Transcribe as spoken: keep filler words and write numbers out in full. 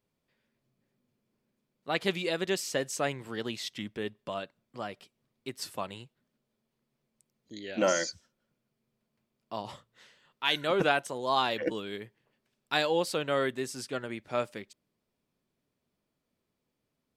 Like, have you ever just said something really stupid, but, like, it's funny? Yes. No. Oh, I know that's a lie, Blue. I also know this is going to be perfect.